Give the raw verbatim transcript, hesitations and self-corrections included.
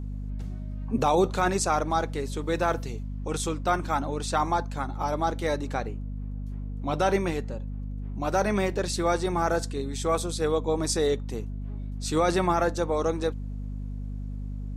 दाऊद खान इस आरमार के सूबेदार थे और सुल्तान खान और शामात खान आरमार के अधिकारी। मदारी मेहतर मदारी मेहतर शिवाजी महाराज के विश्वासु सेवकों में से एक थे। शिवाजी महाराज जब औरंगजेब